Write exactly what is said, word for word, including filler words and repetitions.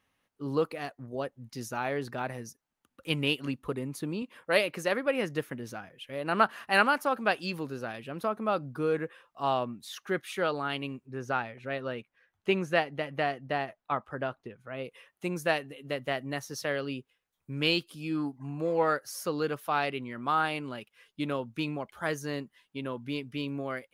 look at what desires God has innately put into me, right? Because everybody has different desires, right? And I'm not and I'm not talking about evil desires. I'm talking about good um scripture aligning desires, right? Like things that that that that are productive, right? Things that that that necessarily make you more solidified in your mind, like, you know, being more present, you know, being being more